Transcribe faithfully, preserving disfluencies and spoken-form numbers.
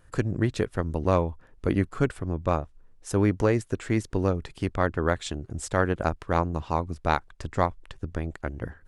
Couldn't reach it from below, but you could from above, so we blazed the trees below to keep our direction and started up round the hog's back to drop to the bank under.